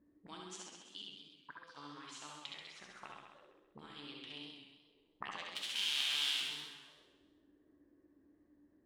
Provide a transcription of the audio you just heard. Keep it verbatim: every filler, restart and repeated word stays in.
One summer evening, I was on my solitary circle, lying in pain, as I could